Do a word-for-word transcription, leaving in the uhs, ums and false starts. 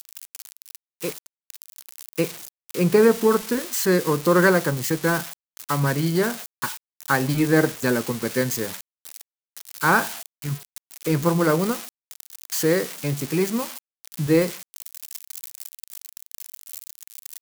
¿En qué deporte se otorga la camiseta amarilla al líder de la competencia? A, en, en Fórmula uno, C, en ciclismo, D,